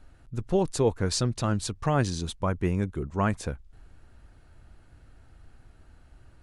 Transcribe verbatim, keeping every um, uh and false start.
The poor talker sometimes surprises us by being a good writer.